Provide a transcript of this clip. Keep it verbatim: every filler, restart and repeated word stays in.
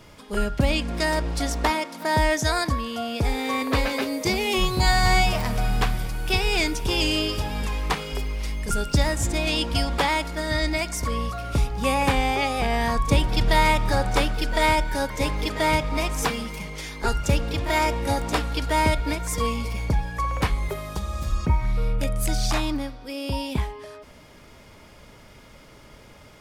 Where a breakup just backfires on me, an ending I can't keep, 'cause I'll just take you back the next week. Yeah, I'll take you back, I'll take you back, I'll take you back next week. I'll take you back, I'll take you back next week. It's a shame that we